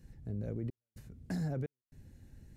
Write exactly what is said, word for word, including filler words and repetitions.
And uh, we do have a bit